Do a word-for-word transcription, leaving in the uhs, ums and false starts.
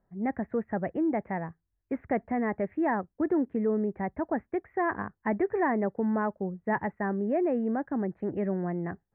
na kaso saba'in da tara. Iskar tana tafiya gudun kilomita takwas duk sa'a. A duk ranakun mako za a samu yanayi makamancin irin wannan.